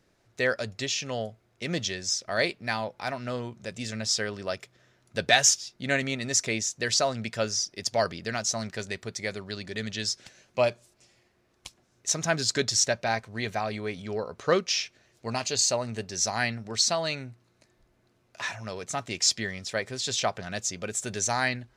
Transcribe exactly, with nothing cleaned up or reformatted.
their additional images. All right. Now, I don't know that these are necessarily like the best, you know what I mean? In this case, they're selling because it's Barbie. They're not selling because they put together really good images, but sometimes it's good to step back, reevaluate your approach. We're not just selling the design. We're selling, I don't know, it's not the experience, right? Because it's just shopping on Etsy, but it's the design,